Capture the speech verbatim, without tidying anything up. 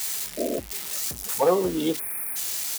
What are we?